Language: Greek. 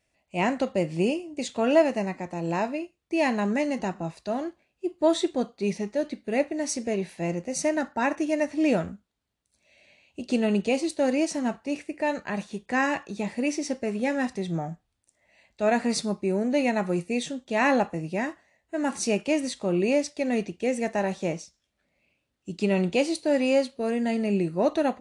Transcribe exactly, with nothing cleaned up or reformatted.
εάν το παιδί δυσκολεύεται να καταλάβει τι αναμένεται από αυτόν ή πώς υποτίθεται ότι πρέπει να συμπεριφέρεται σε ένα πάρτι γενεθλίων. Οι κοινωνικές ιστορίες αναπτύχθηκαν αρχικά για χρήση σε παιδιά με αυτισμό. Τώρα χρησιμοποιούνται για να βοηθήσουν και άλλα παιδιά με μαθησιακές δυσκολίες και νοητικές διαταραχές. Οι κοινωνικές ιστορίες μπορεί να είναι λιγότερο